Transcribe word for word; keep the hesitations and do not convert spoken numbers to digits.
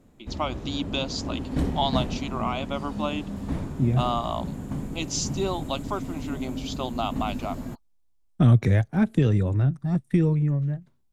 It's probably the best like online shooter I have ever played. Yeah. Um, it's still like first-person shooter games are still not my genre. Okay, I feel you on that. I feel you on that.